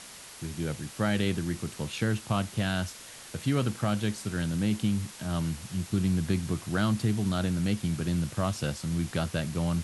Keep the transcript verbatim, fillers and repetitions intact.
we do every Friday, the Rico twelve Shares podcast, a few other projects that are in the making, um, including the Big Book Roundtable, not in the making, but in the process. And we've got that going